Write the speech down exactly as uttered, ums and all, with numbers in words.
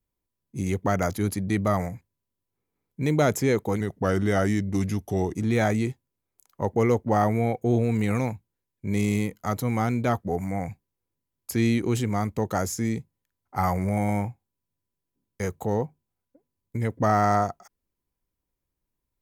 ìyípadà tí ó ti dé bá wọn. Nígbà tí ẹ̀kọ́ nípa ilé ayé dojúkọ ilé ayé, ọ̀pọ̀lọpọ̀ àwọn ohun mìíràn ni a tún máa ń dàpọ̀ mọ́ tí ó sì máa ń tọ́ka sí àwọn ẹ̀kọ́ nípa